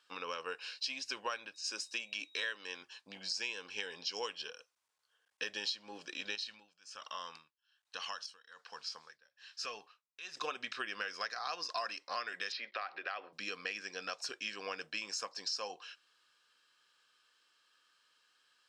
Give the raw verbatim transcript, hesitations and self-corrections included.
or whatever. She used to run the Tuskegee Airmen Museum here in Georgia, and then she moved. And then she moved it to um the Hartsfield Airport or something like that. So it's going to be pretty amazing. Like, I was already honored that she thought that I would be amazing enough to even want to be in something so